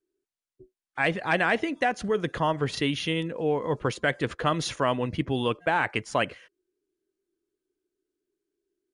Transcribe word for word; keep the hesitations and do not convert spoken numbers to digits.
I and I think that's where the conversation or, or perspective comes from when people look back. It's like,